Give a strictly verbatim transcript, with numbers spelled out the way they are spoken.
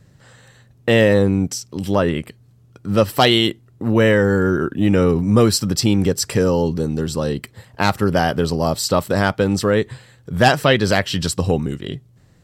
And, like, the fight where, you know, most of the team gets killed and there's, like, after that, there's a lot of stuff that happens, right? That fight is actually just the whole movie.